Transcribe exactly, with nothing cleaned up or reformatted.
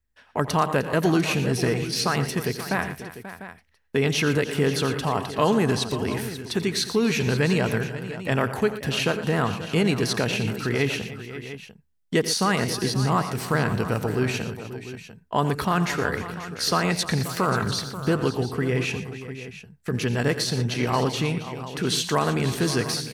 are taught that evolution is a scientific fact. They ensure that kids are taught only this belief to the exclusion of any other and are quick to shut down any discussion of creation. Yet science is not the friend of evolution. On the contrary, science confirms biblical creation. From genetics and geology to astronomy and physics,